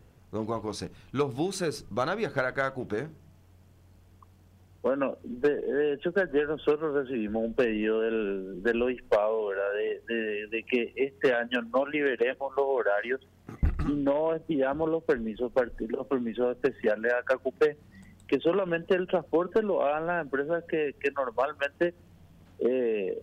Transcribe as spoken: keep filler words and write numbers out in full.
don Juan José. ¿Los buses van a viajar acá a Cupé? Bueno, de, de hecho que ayer nosotros recibimos un pedido del, del obispado, ¿verdad? De, de, de que este año no liberemos los horarios y no pidamos los permisos los permisos especiales acá a Cupé, que solamente el transporte lo hagan las empresas que, que normalmente eh,